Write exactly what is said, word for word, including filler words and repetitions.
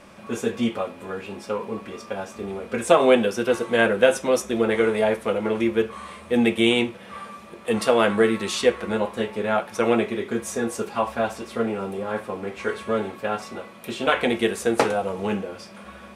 This is a debug version, so it wouldn't be as fast anyway. But it's on Windows, it doesn't matter. That's mostly when I go to the iPhone. I'm going to leave it in the game until I'm ready to ship, and then I'll take it out, because I want to get a good sense of how fast it's running on the iPhone, make sure it's running fast enough, because you're not going to get a sense of that on Windows.